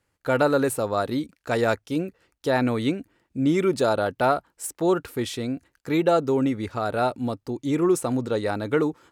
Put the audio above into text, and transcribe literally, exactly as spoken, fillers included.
ಕಡಲಲೆ ಸವಾರಿ, kayaking, canoeing, ನೀರು ಜಾರಾಟ, sport phishing, ಕ್ರೀಡಾ ದೋಣಿ ವಿಹಾರ ಮತ್ತು ಇರುಳು ಸಮುದ್ರಯಾನಗಳು